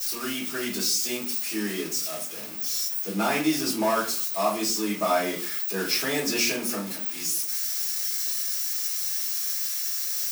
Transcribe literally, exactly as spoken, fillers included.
three pretty distinct periods of things. The nineties is marked, obviously, by their transition from these